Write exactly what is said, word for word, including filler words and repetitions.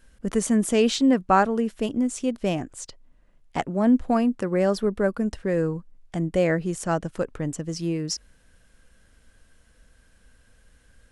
With a sensation of bodily faintness he advanced. At one point the rails were broken through, and there he saw the footprints of his ewes.